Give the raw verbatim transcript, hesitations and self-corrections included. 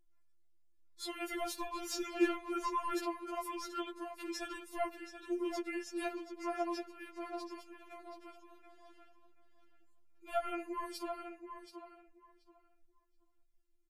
So if you are still with Sylvia, with Flores, on the office, still a conference, and in fact, he's in the space, and the trials, and the trials, and the trials, never works, never works, never works.